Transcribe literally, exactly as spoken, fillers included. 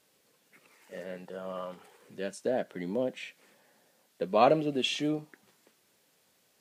And um, that's that pretty much. The bottoms of the shoe,